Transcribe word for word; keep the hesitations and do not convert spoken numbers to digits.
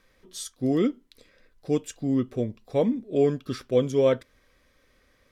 School, codeschool punkt com und gesponsert